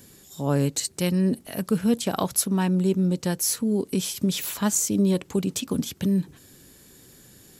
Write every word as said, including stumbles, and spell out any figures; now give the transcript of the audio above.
Denn er gehört ja auch zu meinem Leben mit dazu. Ich, mich fasziniert Politik und ich bin